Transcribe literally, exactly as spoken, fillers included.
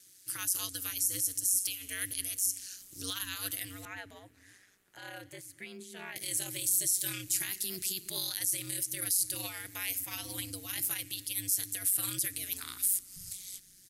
across all devices. It's a standard, and it's loud and reliable. Uh, this screenshot is of a system tracking people as they move through a store by following the Wi-Fi beacons that their phones are giving off.